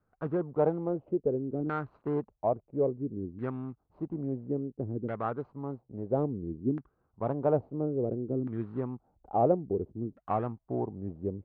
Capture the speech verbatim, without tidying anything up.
عجب گرن منٛز چھِ Telangana state آرکیالجی museum, city museum تہٕ حیدرآبادس منٛز نظام میوزیم، ورنگلس منٛز ورنگل میوزیم تہٕ عالم پورس منٛز عالم پور میوزیم